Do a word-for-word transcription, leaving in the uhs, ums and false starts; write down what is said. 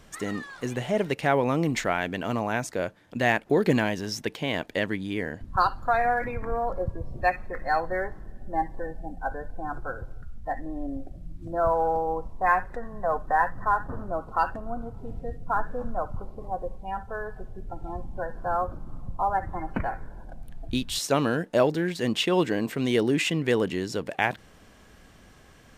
is the head of the Kawalungen tribe in Unalaska that organizes the camp every year. Top priority rule is respect your elders, mentors, and other campers. That means no sassing, no back-talking, no talking when your teacher's talking, no pushing other campers, to keep our hands to ourselves, all that kind of stuff. Each summer, elders and children from the Aleutian villages of At